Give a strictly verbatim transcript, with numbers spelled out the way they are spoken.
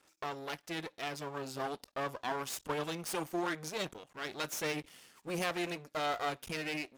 elected as a result of our spoiling. So, for example, right, let's say we have an, uh, a candidate